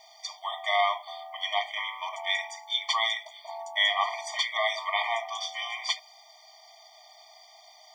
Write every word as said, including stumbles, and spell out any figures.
to work out, when you're not going to be motivated to eat right. And I'm going to tell you guys, when I have those feelings,